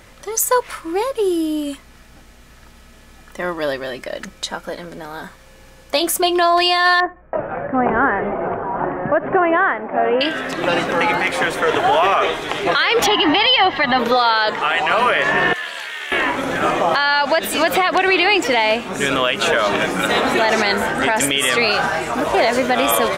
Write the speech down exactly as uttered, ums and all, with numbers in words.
They're so pretty. They were really, really good. Chocolate and vanilla. Thanks, Magnolia. What's going on? What's going on, Cody? I'm taking pictures for the vlog. I'm taking video for the vlog. I know it. Uh, what's what's ha what are we doing today? We're doing the Late Show. Letterman across the street. Look at everybody so